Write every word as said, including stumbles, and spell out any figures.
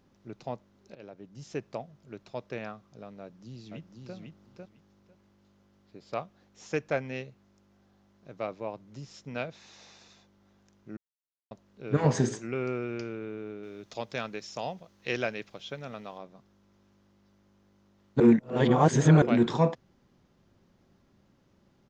Le trente, elle avait dix-sept ans. Le trente et un, elle en a dix-huit. dix-huit. C'est ça. Cette année, elle va avoir dix-neuf. Le, euh, non, c'est... le trente et un décembre. Et l'année prochaine, elle en aura vingt. Euh, c'est, c'est moi, ouais. Le trente.